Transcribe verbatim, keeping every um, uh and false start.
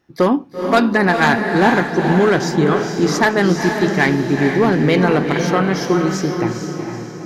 pot denegar la reformulació i s'ha de notificar individualment a la persona sol·licitant.